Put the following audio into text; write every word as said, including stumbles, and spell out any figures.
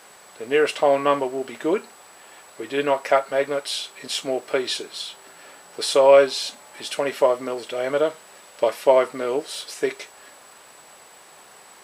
The nearest hole number will be good. We do not cut magnets in small pieces. The size is twenty-five mils diameter by five mils thick